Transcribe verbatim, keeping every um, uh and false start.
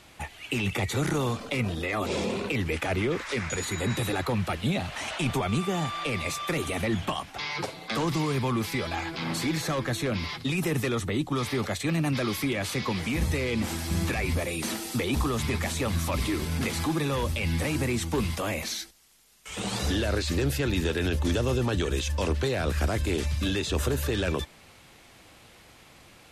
El cachorro en León, el becario en presidente de la compañía y tu amiga en estrella del pop. Todo evoluciona. Sirsa Ocasión, líder de los vehículos de ocasión en Andalucía, se convierte en Driveris. Vehículos de ocasión for you. Descúbrelo en driveris punto es. La residencia líder en el cuidado de mayores, Orpea Aljaraque, les ofrece la noticia.